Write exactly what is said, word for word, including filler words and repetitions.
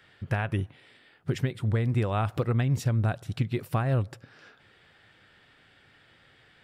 Daddy, which makes Wendy laugh but reminds him that he could get fired.